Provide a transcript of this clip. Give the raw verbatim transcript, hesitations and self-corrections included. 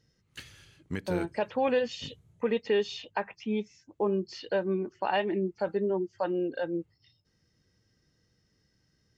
Mitte. Äh, katholisch, politisch aktiv und ähm, vor allem in Verbindung von ähm,